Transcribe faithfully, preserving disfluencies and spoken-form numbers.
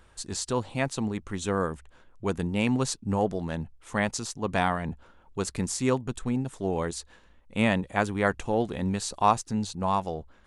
is still handsomely preserved, where the nameless nobleman, Francis Le Baron, was concealed between the floors, and, as we are told in Miss Austen's novel,